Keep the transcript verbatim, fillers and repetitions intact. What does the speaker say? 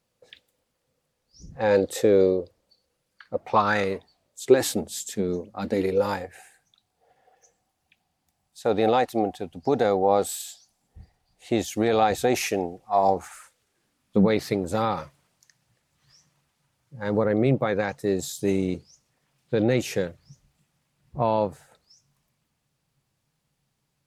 and to apply its lessons to our daily life. So the enlightenment of the Buddha was his realization of the way things are. And what I mean by that is the, the nature of